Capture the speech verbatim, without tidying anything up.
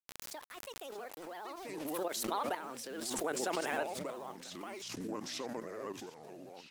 So I think they work well for small balances when someone has when someone has